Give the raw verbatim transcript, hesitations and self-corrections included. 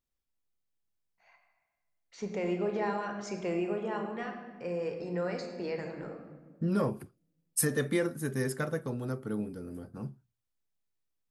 Si te digo ya, si te digo ya una eh, y no es, pierdo, ¿no? No, se te pierde, se te descarta como una pregunta nomás, ¿no?